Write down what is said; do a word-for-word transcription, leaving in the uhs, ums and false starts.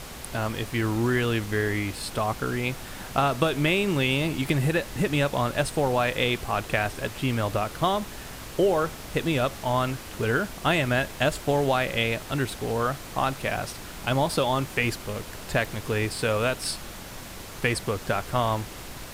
um, if you're really very stalkery. Uh, but mainly, you can hit it, hit me up on S four Y A podcast at gmail dot com, or hit me up on Twitter. I am at S four Y A underscore podcast. I'm also on Facebook, technically, so that's facebook dot com